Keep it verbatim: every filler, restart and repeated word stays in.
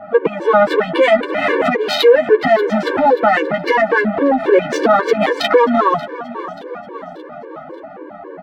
But this last weekend, Freddie Stewart returns as quarterback with Dad Van Poolfleet starting at scrum half.